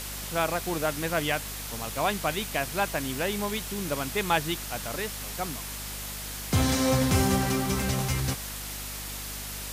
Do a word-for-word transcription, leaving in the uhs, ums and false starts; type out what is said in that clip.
serà recordat més aviat com el que va impedir que Zlatan Ibrahimovic, un davanter màgic, aterrés al Camp Nou.